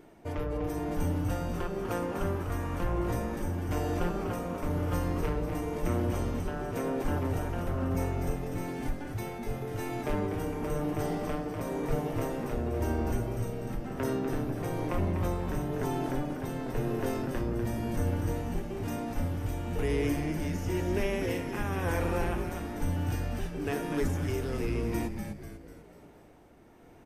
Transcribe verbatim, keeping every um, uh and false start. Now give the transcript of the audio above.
Nek wis